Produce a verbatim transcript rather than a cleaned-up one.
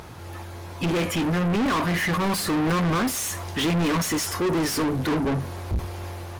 Il a été nommé en référence aux Nomos, génies ancestraux des eaux d'Ogon.